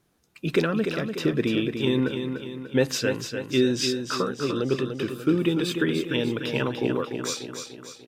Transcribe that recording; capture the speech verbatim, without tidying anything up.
Economic, Economic activity, activity in, in, in medicine, medicine is, is currently limited to food industry and mechanical works.